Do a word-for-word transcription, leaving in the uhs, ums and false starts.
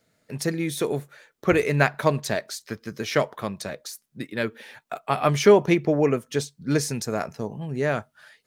until you sort of put it in that context, the, the, the shop context, you know, I, I'm sure people will have just listened to that and thought, oh, yeah,